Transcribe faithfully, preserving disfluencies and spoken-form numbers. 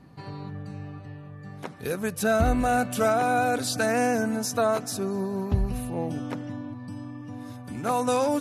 Every time I try to stand and start to fall, and all those